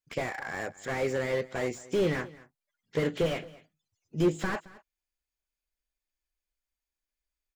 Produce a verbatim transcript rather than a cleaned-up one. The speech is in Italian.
che, eh, fra Israele e Palestina, perché di fatto